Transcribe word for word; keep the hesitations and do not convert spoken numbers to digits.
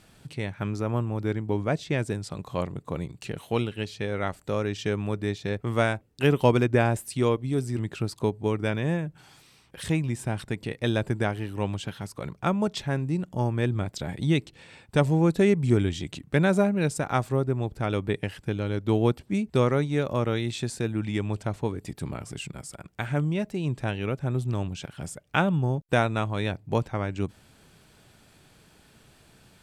که همزمان ما داریم با وجهی از انسان کار میکنیم که خلقشه، رفتارشه، مدشه و غیر قابل دستیابی و زیر میکروسکوپ بردنه، خیلی سخته که علت دقیق رو مشخص کنیم. اما چندین عامل مطرحه. یک، تفاوت‌های بیولوژیکی. به نظر میرسه افراد مبتلا به اختلال دو قطبی دارای آرایش سلولی متفاوتی تو مغزشون هستن. اهمیت این تغییرات هنوز نامشخصه، اما در نهایت با توجه